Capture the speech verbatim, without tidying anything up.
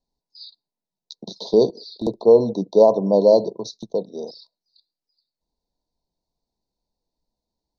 Il crée l'école des gardes-malades hospitalières.